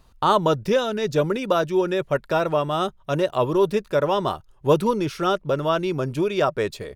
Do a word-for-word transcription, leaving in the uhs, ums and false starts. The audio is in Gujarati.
આ મધ્ય અને જમણી બાજુઓને ફટકારવામાં અને અવરોધિત કરવામાં વધુ નિષ્ણાત બનવાની મંજૂરી આપે છે.